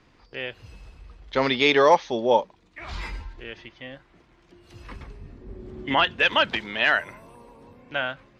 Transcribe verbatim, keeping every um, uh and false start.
Yeah. Do you want me to yeet her off or what? Yeah, if you can. Might that might be Marin. Nah.